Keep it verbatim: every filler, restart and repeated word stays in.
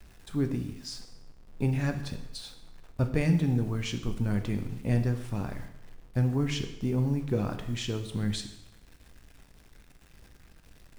Through these, inhabitants abandon the worship of Nardun and of fire, and worship the only God who shows mercy.